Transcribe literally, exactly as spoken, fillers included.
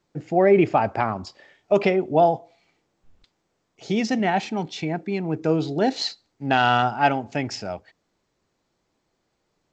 four eighty-five pounds. Okay, well, he's a national champion with those lifts? Nah, I don't think so.